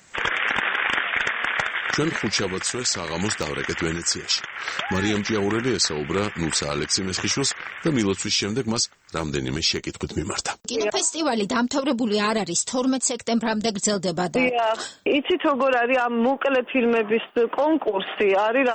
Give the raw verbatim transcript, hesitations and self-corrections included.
Ჩვენ ხუთშაბათსვე საღამოს დავრეკეთ ვენეციაში. მარიამ ჭიაურელი ესაუბრა ნუცა ალექსი-მესხიშვილს და მილოცვის შემდეგ მას რამდენიმე შეკითხვით მიმართა. კინოფესტივალი დამთავრებული არ არის, თორმეტ სექტემბრამდე გრძელდება და იცით როგორ არის ამ მოკლე ფილმების კონკურსი, არის